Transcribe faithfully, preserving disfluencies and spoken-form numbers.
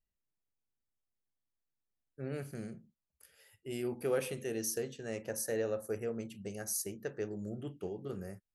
Uhum. E o que eu acho interessante, né, é que a série ela foi realmente bem aceita pelo mundo todo, né?